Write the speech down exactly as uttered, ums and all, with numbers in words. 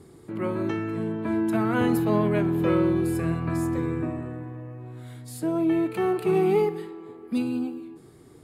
Broken, time's forever frozen still, so you can keep me